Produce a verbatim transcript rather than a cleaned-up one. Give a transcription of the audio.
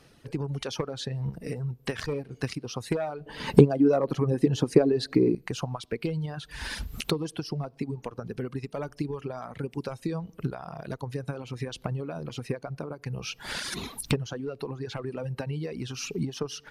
Invertimos muchas horas en, en tejer tejido social, en ayudar a otras organizaciones sociales que, que son más pequeñas. Todo esto es un activo importante, pero el principal activo es la reputación, la, la confianza de la sociedad española, de la sociedad cántabra, que nos, que nos ayuda todos los días a abrir la ventanilla, y eso es, y eso es